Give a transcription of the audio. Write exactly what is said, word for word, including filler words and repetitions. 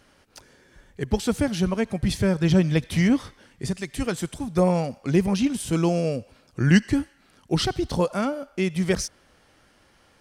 Et pour ce faire, j'aimerais qu'on puisse faire déjà une lecture. Et cette lecture, elle se trouve dans l'Évangile selon Luc, au chapitre un et du verset.